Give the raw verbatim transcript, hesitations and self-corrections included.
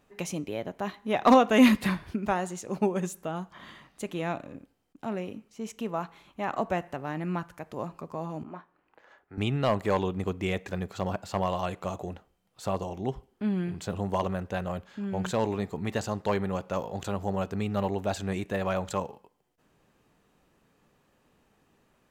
käsin dietata ja ootan, että pääsis uudestaan. Sekin oli siis kiva ja opettavainen matka tuo koko homma. Minna onkin ollut niinku dieettinä niinku sama, samalla aikaa kuin sä oot ollut, mm. sun valmentaja noin. Mm. Onko se ollut, niinku, miten se on toiminut, että onko se huomannut, että Minna on ollut väsynyt itse vai onko se